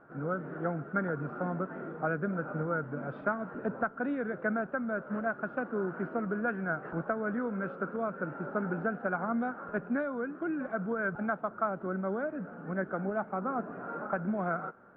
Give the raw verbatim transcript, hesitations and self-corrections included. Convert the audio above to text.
النواب يوم ثمانية ديسمبر على ذمة نواب الشعب. التقرير كما تمت مناقشته في صلب اللجنة وتوا اليوم باش تتواصل في صلب الجلسة العامة، تناول كل أبواب النفقات والموارد. هناك ملاحظات قدموها